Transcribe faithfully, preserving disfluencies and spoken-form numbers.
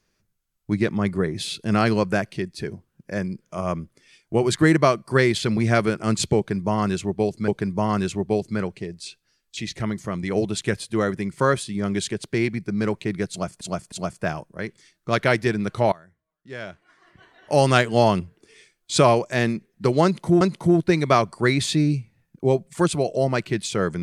we get my Grace. And I love that kid too. And um, what was great about Grace, and we have an unspoken bond, is we're both unspoken bond is we're both middle kids. She's coming from the oldest gets to do everything first, the youngest gets babied, the middle kid gets left left left out, right? Like I did in the car. Yeah. All night long. So, and the one cool one cool thing about Gracie, well, first of all, all my kids serve in